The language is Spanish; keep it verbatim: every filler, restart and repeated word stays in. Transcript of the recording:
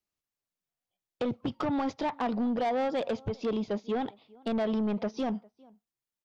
El pico muestra algún grado de especialización en alimentación.